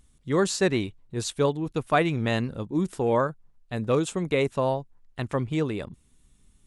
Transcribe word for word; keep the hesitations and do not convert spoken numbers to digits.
Your city is filled with the fighting men of Uthor, and those from Gathol, and from Helium.